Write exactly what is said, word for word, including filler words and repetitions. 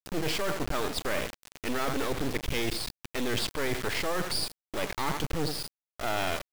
with a shark repellent spray. And Robin opens a case, and there's spray for sharks, like octopus, uh,